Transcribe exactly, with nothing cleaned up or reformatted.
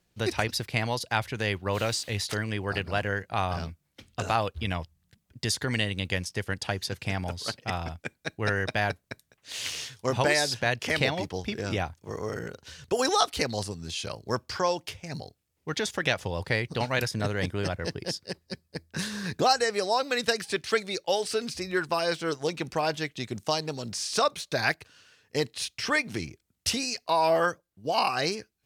the types of camels after they wrote us a sternly worded oh, no. letter um, no. about, you know, discriminating against different types of camels. Right. Uh, we're bad. We're hosts, bad, bad camel, camel people. people? Yeah. yeah. We're, we're, but we love camels on this show. We're pro-camel. We're just forgetful, okay? Don't write us another angry letter, please. Glad to have you along. Many thanks to Trygve Olsen, Senior Advisor at Lincoln Project. You can find him on Substack. It's Trygve, T R Y